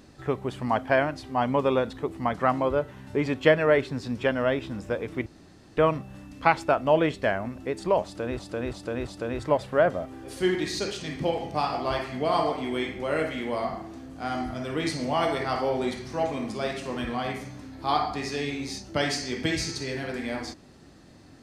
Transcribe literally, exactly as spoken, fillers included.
Cook was from my parents. My mother learned to cook from my grandmother. These are generations and generations that if we don't pass that knowledge down, it's lost, and it's, and it's, and it's, and it's lost forever. Food is such an important part of life. You are what you eat, wherever you are. Um, and the reason why we have all these problems later on in life, heart disease, basically obesity and everything else,